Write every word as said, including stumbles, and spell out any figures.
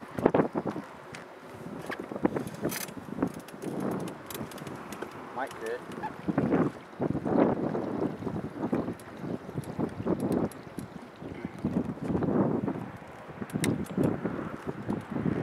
Mike could.